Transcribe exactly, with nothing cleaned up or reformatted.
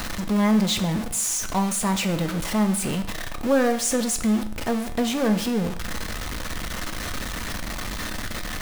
The blandishments, all saturated with fancy, were, so to speak, of azure hue.